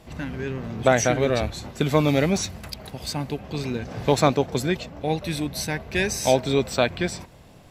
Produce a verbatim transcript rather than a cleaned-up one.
ikki tane berib beramiz. Bank taqib beramiz. Telefon nomerimiz to'qson to'qqizlik to'qson to'qqizlik olti yuz o'ttiz sakkiz olti yuz o'ttiz sakkiz